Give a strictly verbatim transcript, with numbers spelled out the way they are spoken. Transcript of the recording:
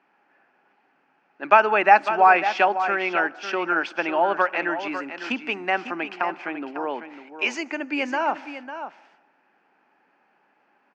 And by the way, that's by why way, sheltering why our children or spending all of our energies and keeping them from encountering the world isn't going to be enough.